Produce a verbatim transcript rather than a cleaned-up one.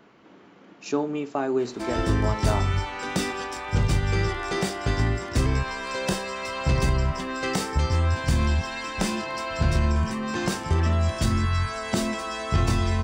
Show me five ways to get from one down.